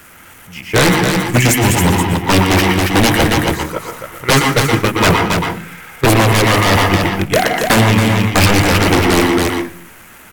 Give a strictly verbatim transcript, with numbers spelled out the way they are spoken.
Dzisiaj będzie sposób na okoliczności mechanika. Prezentacja dokładna. Rozmawiamy o tym, jak